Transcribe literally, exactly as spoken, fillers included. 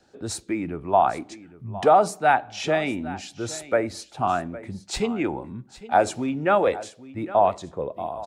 the speed of light, does that change the space-time continuum as we know it? The article asks.